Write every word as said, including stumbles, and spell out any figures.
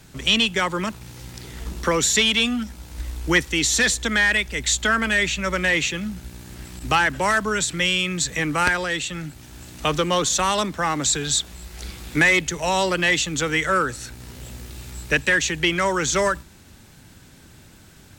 Any government proceeding with the systematic extermination of a nation by barbarous means in violation of the most solemn promises made to all the nations of the earth, that there should be no resort